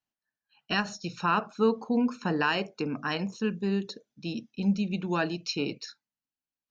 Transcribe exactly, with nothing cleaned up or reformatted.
Erst die Farbwirkung verleiht dem Einzelbild die Individualität.